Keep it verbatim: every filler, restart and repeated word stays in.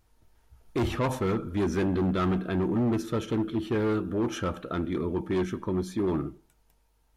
Ich hoffe, wir senden damit eine unmissverständliche Botschaft an die Europäische Kommission.